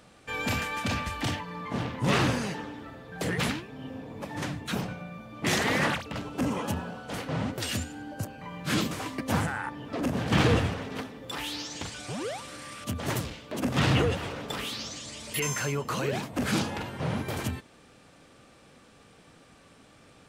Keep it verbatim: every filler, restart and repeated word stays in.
限界を超える。